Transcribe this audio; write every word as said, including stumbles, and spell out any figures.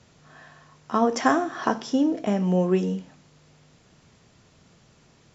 Altha Hakeem and Murry